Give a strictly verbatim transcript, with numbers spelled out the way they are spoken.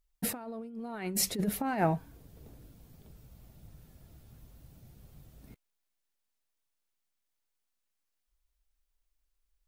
the following lines to the file.